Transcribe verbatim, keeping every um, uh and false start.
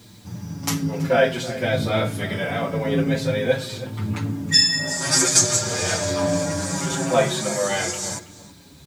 Okay, just in case I have figured it out, I don't want you to miss any of this. Yeah. Just placing them around.